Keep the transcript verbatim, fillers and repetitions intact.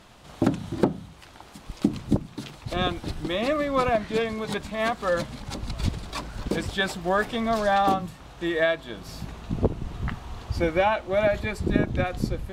And mainly what I'm doing with the tamper is just working around the edges. So that, what I just did, that's sufficient.